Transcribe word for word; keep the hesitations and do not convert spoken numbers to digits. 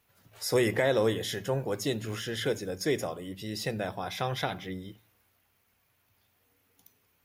所以该楼也是中国建筑师设计的最早的一批现代化商厦之一。